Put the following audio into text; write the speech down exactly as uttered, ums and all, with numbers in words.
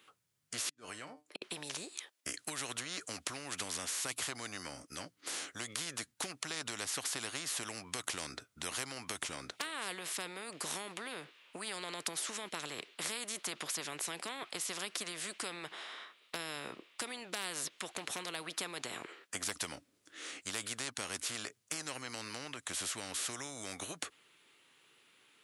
Ici Dorian. Et Émilie. Et aujourd'hui, on plonge dans un sacré monument, non? Le guide complet de la sorcellerie selon Buckland, de Raymond Buckland. Ah, le fameux Grand Bleu. Oui, on en entend souvent parler. Réédité pour ses vingt-cinq ans, et c'est vrai qu'il est vu comme, euh, comme une base pour comprendre la Wicca moderne. Exactement. Il a guidé, paraît-il, énormément de monde, que ce soit en solo ou en groupe.